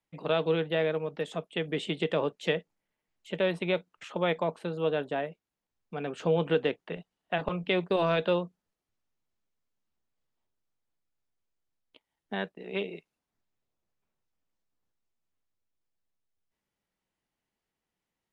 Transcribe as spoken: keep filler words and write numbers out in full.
ঘোরাঘুরির জায়গার মধ্যে সবচেয়ে বেশি যেটা হচ্ছে সেটা হচ্ছে গিয়ে সবাই কক্সবাজার যায় মানে সমুদ্র দেখতে। এখন কেউ কেউ হয়তো আহ, এ-